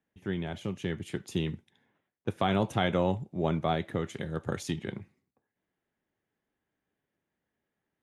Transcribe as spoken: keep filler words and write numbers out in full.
three national championship team. The final title won by Coach Ara Parseghian.